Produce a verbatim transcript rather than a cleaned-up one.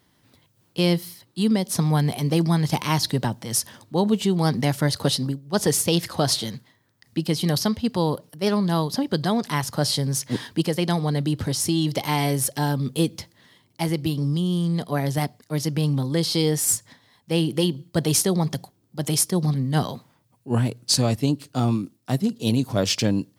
If you met someone and they wanted to ask you about this, what would you want their first question to be? What's a safe question? Because, you know, some people, they don't know. Some people don't ask questions because they don't want to be perceived as um, it as it being mean or as that or as it being malicious. They they but they still want the but they still want to know. Right. So I think um, I think any question